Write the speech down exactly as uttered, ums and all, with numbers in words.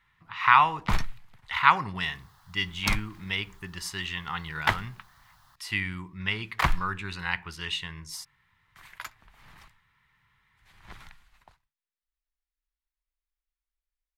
How, how and when did you make the decision on your own to make mergers and acquisitions?